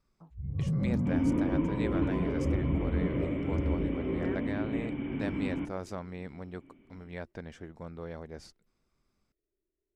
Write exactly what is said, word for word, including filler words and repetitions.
És miért ez? Tehát nyilván nehéz ezt ilyenkor importolni vagy mérlegelni, de miért az, ami mondjuk, ami miatt ön is úgy gondolja, hogy ez